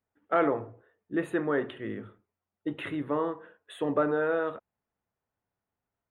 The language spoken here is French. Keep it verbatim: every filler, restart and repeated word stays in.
Allons, laissez-moi écrire. Écrivant son bonheur